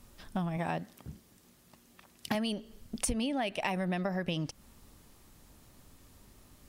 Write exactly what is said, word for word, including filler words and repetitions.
Oh my God. I mean, to me, like, I remember her being